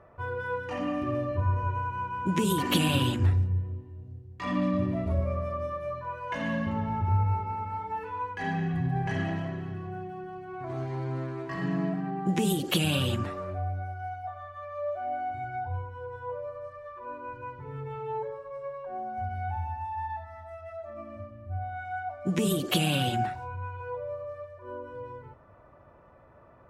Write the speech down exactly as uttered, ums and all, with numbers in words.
B game. B game. B game.